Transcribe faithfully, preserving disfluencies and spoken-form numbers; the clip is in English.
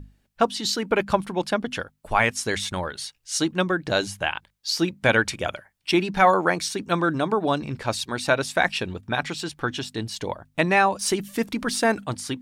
Helps you sleep at a comfortable temperature, quiets their snores. Sleep Number does that. Sleep better together. J D Power ranks Sleep Number number one in customer satisfaction with mattresses purchased in-store. And now, save fifty percent on Sleep